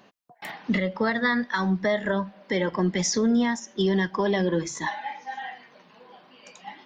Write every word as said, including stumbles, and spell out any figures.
Recuerdan a un perro pero con pezuñas y una cola gruesa.